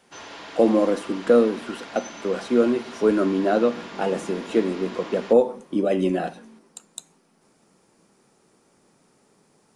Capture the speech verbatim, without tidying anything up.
Como resultado de sus actuaciones fue nominado a las selecciones de Copiapó y Vallenar.